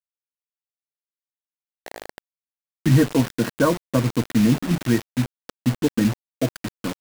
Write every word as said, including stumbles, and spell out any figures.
U heeft ons verteld dat het document in kwestie dit moment opgesteld is.